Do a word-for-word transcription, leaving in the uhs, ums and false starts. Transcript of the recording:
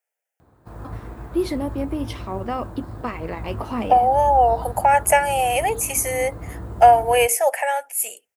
历史那边被炒到一百来块耶。哦，很夸张耶！因为其实，呃，我也是有看到几